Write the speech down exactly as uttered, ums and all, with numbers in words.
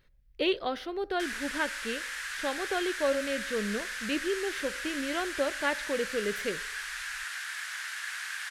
এই অসমতল ভূভাগকে সমতলীকরণের জন্য বিভিন্ন শক্তি নিরন্তর কাজ করে চলেছে।